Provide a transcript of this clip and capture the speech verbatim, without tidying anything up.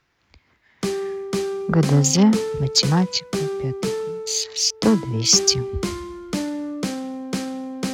ГДЗ, математика, пятый класс, сто двести.